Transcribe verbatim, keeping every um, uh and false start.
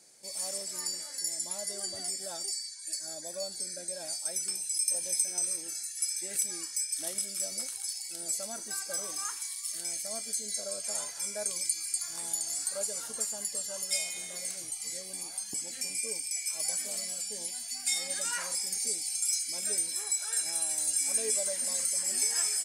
ఆ రోజు మహాదేవ మందిర్లో భగవంతుని దగ్గర ఐదు ప్రదర్శనలు చేసి నైవేద్యము సమర్పిస్తారు. సమర్పించిన తర్వాత అందరూ ప్రజలు సుఖ సంతోషాలుగా ఉండాలని దేవుని మొక్కుంటూ ఆ బసవన్నకు నైవేద్యం సమర్పించి మళ్ళీ అలై బలై కార్యక్రమాన్ని